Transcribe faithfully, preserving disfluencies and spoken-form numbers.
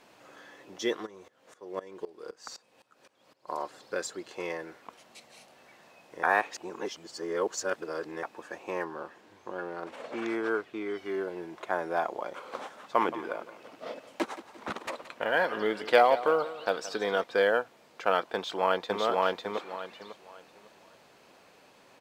gently phalangle this off best we can. And I accidentally should say upside the neck with a hammer. Right around here, here, here, and then kind of that way. So I'm going to do that. Alright, remove the caliper, have it sitting up there. Try not to pinch the line too much.